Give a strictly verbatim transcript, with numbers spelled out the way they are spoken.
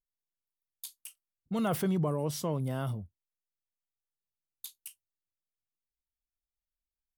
Mụ na Femi gbara ọsọ ụnyaahụ.